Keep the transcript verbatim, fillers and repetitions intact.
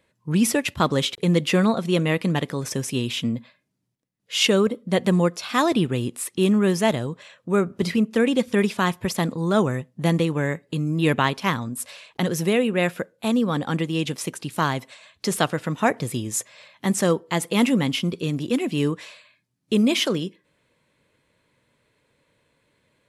research published in the Journal of the American Medical Association showed that the mortality rates in Roseto were between thirty to thirty-five percent lower than they were in nearby towns. And it was very rare for anyone under the age of sixty-five to suffer from heart disease. And so, as Andrew mentioned in the interview, initially,